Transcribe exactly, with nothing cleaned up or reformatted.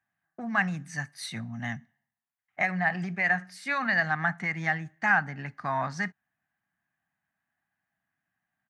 umanizzazione. È una liberazione dalla materialità delle cose